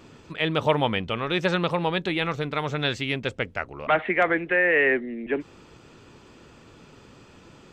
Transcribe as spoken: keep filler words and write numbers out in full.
El mejor momento. Nos dices el mejor momento y ya nos centramos en el siguiente espectáculo. Básicamente, yo...